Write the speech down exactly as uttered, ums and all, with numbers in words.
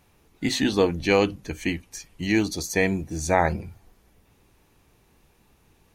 Issues of George the Fifth used the same design.